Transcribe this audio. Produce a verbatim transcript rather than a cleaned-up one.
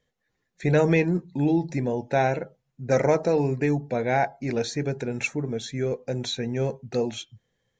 Finalment, l'últim altar derrota el déu pagà i la seva transformació en senyor dels